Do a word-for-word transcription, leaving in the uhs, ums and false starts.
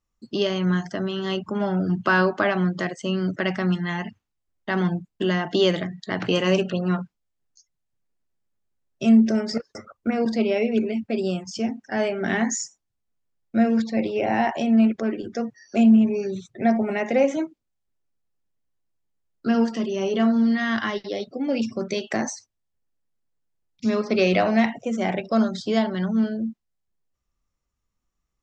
y además también hay como un pago para montarse en, para caminar la, mon- la piedra, la piedra del Peñol. Entonces, me gustaría vivir la experiencia. Además, me gustaría en el pueblito, en el, la Comuna trece, me gustaría ir a una, ahí hay como discotecas, me gustaría ir a una que sea reconocida, al menos un,